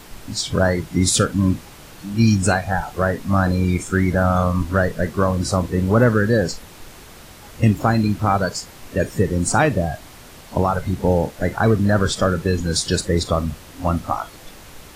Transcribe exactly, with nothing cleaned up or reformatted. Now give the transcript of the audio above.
right? These certain needs I have, right? Money, freedom, right? Like growing something, whatever it is. And finding products that fit inside that. A lot of people, like I would never start a business just based on one product.